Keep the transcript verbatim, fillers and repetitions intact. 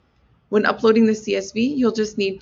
When uploading the C S V, you'll just need